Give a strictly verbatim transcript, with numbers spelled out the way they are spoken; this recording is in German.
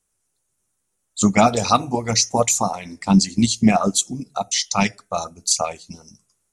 Sogar der Hamburger Sportverein kann sich nicht mehr als unabsteigbar bezeichnen.